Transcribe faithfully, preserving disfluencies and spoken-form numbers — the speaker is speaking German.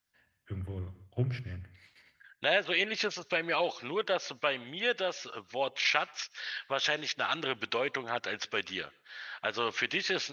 irgendwo rumstehen. Naja, so ähnlich ist es bei mir auch. Nur, dass bei mir das Wort Schatz wahrscheinlich eine andere Bedeutung hat als bei dir. Also für dich ist